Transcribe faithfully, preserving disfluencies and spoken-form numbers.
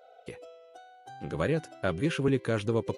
Говорят, обвешивали каждого по